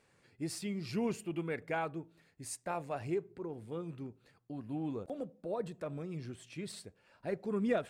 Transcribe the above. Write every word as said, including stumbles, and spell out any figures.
Esse injusto do mercado estava reprovando o Lula. Como pode tamanha injustiça? A economia